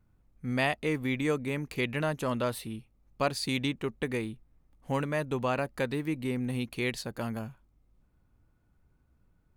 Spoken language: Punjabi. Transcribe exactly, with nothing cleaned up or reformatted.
ਮੈਂ ਇਹ ਵੀਡੀਓ ਗੇਮ ਖੇਡਣਾ ਚਾਹੁੰਦਾ ਸੀ ਪਰ ਸੀ ਡੀ ਟੁੱਟ ਗਈ। ਹੁਣ ਮੈਂ ਦੁਬਾਰਾ ਕਦੇ ਵੀ ਗੇਮ ਨਹੀਂ ਖੇਡ ਸਕਾਂਗਾ।